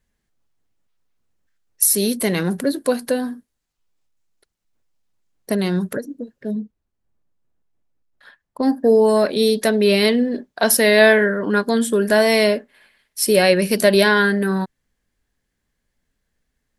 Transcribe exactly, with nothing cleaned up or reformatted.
Sí, tenemos presupuesto, tenemos presupuesto con jugo y también hacer una consulta de si hay vegetariano.